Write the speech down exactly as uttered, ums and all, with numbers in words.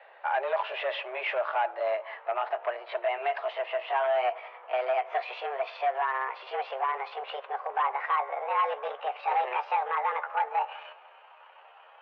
אני לא חושב שיש מישהו אחד במערכת הפוליטית שבאמת חושב שאפשר לייצר שישים ושבעה אנשים שיתמכו בהדחה, זה נראה לי בלתי אפשרי, כאשר מאזן הכוחות זה